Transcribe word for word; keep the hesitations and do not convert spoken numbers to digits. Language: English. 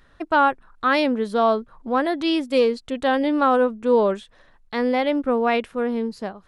My part, I am resolved one of these days to turn him out of doors and let him provide for himself.